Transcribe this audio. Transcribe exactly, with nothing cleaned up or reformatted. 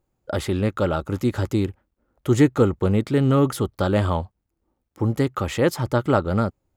आशिल्ले कलाकृतीखातीर तुजे कल्पनेंतले नग सोदतालें हांव, पूण ते कशेच हाताक लागनात.